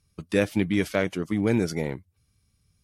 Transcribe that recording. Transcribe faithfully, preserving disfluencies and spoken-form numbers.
will definitely be a factor if we win this game.